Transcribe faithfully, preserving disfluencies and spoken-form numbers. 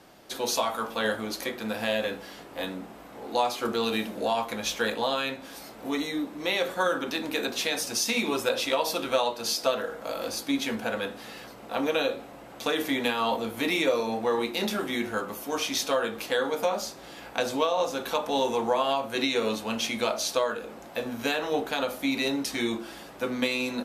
school soccer player who was kicked in the head and, and lost her ability to walk in a straight line. What you may have heard but didn't get the chance to see was that she also developed a stutter, a speech impediment. I'm going to play for you now the video where we interviewed her before she started care with us, as well as a couple of the raw videos when she got started. And then we'll kind of feed into the main